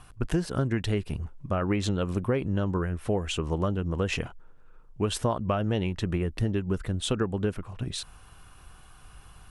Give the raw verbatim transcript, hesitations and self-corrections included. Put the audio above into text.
But this undertaking, by reason of the great number and force of the London militia, was thought by many to be attended with considerable difficulties.